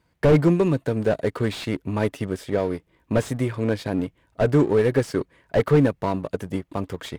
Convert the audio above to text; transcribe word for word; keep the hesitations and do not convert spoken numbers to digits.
ꯀꯩꯒꯨꯝꯕ ꯃꯇꯝꯗ ꯑꯩꯈꯣꯏꯁꯤ ꯃꯥꯏꯊꯤꯕꯁꯨ ꯌꯥꯎꯏ, ꯃꯁꯤꯗꯤ ꯍꯧꯅꯁꯥꯅꯤ꯫ ꯑꯗꯨ ꯑꯣꯏꯔꯒꯁꯨ ꯑꯩꯈꯣꯏꯅ ꯄꯥꯝꯕ ꯑꯗꯨꯗꯤ ꯄꯥꯡꯊꯣꯛꯁꯤ꯫